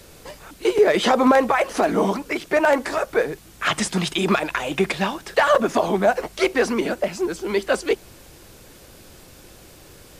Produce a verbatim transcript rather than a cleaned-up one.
Hier, ich habe mein Bein verloren. Ich bin ein Krüppel. Hattest du nicht eben ein Ei geklaut? Darbe vor Hunger. Gib es mir. Essen ist für mich das Wichtigste.